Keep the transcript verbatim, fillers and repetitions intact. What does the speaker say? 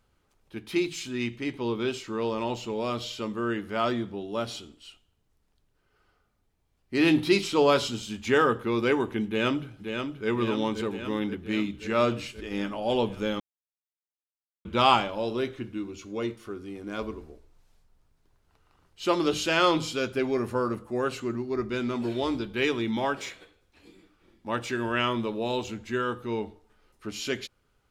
to teach the people of Israel and also us some very valuable lessons. He didn't teach the lessons to Jericho. They were condemned. condemned they were condemned, the ones that were going to be judged, and all of them die. All they could do was wait for the inevitable. Some of the sounds that they would have heard, of course, would, would have been, number one, the daily march, marching around the walls of Jericho for six